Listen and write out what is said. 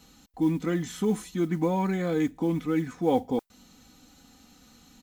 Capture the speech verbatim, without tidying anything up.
contra il soffio di Borea e contra il fuoco.